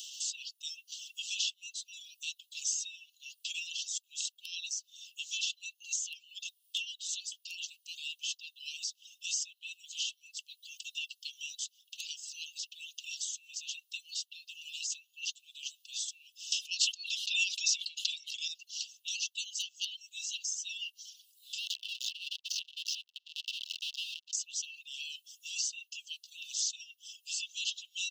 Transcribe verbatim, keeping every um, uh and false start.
Investimentos em educação, em creches, com escolas, investimento na saúde, todos os hospitais da Paraíba estaduais receberam investimentos para compra de equipamentos, para reformas, para ampliações. A gente tem um hospital de mulher sendo construído em João Pessoa, um hospital de clínicas em Campina Grande. Nós temos a valorização empresarial, incentivo à promoção, os investimentos